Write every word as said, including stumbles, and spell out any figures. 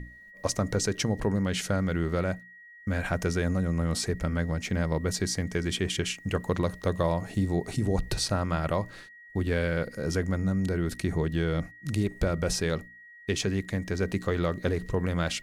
Aztán persze egy csomó probléma is felmerül vele, mert hát ez ilyen nagyon-nagyon szépen meg van csinálva a beszédszintézis, és, és gyakorlatilag a hívó, hívott számára, ugye ezekben nem derült ki, hogy géppel beszél, és egyébként ez etikailag elég problémás.